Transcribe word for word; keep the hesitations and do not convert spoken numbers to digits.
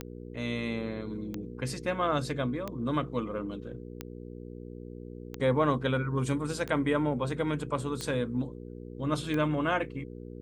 Eh, ¿qué sistema se cambió? No me acuerdo realmente. Que bueno, que la Revolución Francesa cambiamos, básicamente pasó de ser mo- una sociedad monárquica